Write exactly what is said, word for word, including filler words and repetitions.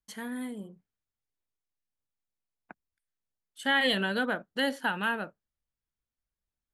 ใช่ใช่อย่างน้อยก็แบบได้สามารถแบบ